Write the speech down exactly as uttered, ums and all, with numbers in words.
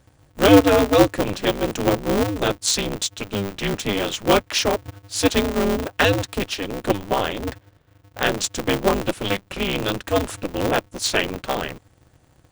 Rhoda welcomed him into a room that seemed to do duty as workshop, sitting room, and kitchen combined, and to be wonderfully clean and comfortable at the same time.